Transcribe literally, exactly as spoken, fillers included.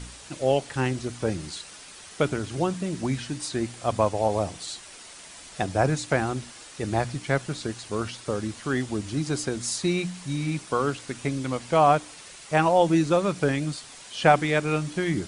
all kinds of things. But there's one thing we should seek above all else, and that is found in Matthew chapter six, verse thirty-three, where Jesus says, "Seek ye first the kingdom of God, and all these other things shall be added unto you."